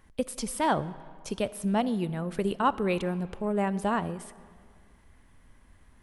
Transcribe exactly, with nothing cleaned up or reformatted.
It's to sell, to get some money, you know, for the operator on the poor lamb's eyes.